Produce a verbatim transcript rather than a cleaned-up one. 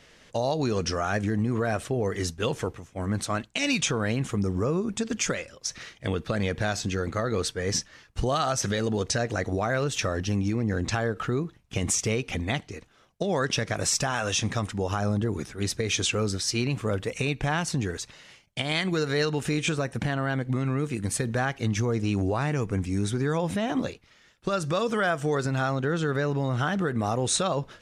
All-wheel drive, your new RAV four is built for performance on any terrain from the road to the trails. And with plenty of passenger and cargo space, plus available tech like wireless charging, you and your entire crew can stay connected. Or check out a stylish and comfortable Highlander with three spacious rows of seating for up to eight passengers. And with available features like the panoramic moonroof, you can sit back, enjoy the wide-open views with your whole family. Plus, both RAV fours and Highlanders are available in hybrid models, so